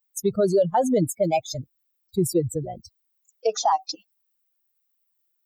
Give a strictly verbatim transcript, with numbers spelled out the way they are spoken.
It's because your husband's connection to Switzerland. Exactly.